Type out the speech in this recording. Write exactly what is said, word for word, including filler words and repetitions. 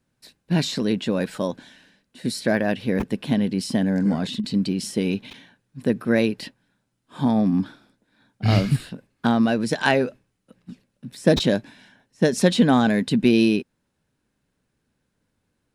especially joyful to start out here at the Kennedy Center in Washington, D C, the great home of, um, I was, I, such a, such an honor to be